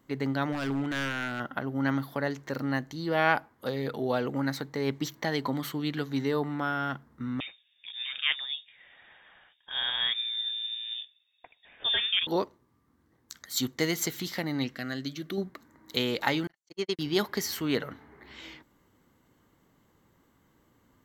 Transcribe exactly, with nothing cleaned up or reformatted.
que tengamos alguna, alguna mejor alternativa eh, o alguna suerte de pista de cómo subir los videos más... más... Si ustedes se fijan en el canal de YouTube, eh, hay una serie de videos que se subieron.